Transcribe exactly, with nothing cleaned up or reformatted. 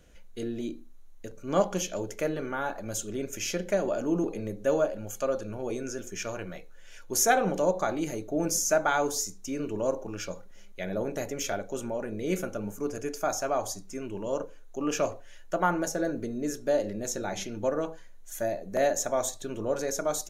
اللي اتناقش او اتكلم مع مسؤولين في الشركه وقالوا له ان الدواء المفترض ان هو ينزل في شهر مايو، والسعر المتوقع ليه هيكون سبعة وستين دولار كل شهر. يعني لو انت هتمشي على كوزما ار ان ايه فانت المفروض هتدفع سبعة وستين دولار كل شهر. طبعا مثلا بالنسبه للناس اللي عايشين بره فده سبعة وستين دولار زي سبعة وستين